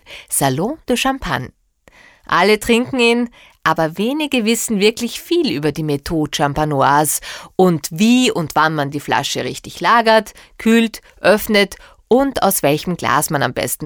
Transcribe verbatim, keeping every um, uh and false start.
Salon de Champagne. Alle trinken ihn, aber wenige wissen wirklich viel über die Méthode Champenoise und wie und wann man die Flasche richtig lagert, kühlt, öffnet und aus welchem Glas man am besten